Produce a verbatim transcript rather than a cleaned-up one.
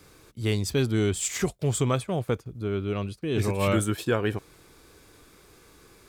il y a une espèce de surconsommation en fait de, de l'industrie. Et, et genre, cette philosophie euh... arrive.